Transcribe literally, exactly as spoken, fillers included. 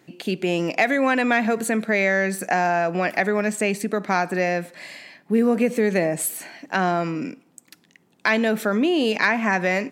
keeping everyone in my hopes and prayers. Uh, want everyone to stay super positive. We will get through this. Um, I know for me, I haven't